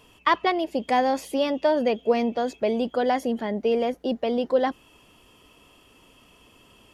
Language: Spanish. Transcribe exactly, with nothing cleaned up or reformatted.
Ha planificado cientos de cuentos, películas infantiles y películas